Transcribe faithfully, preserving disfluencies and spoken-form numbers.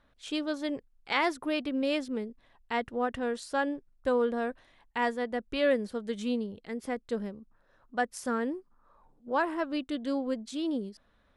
She was in as great amazement at what her son told her as at the appearance of the genie, and said to him, "But, son, what have we to do with genies?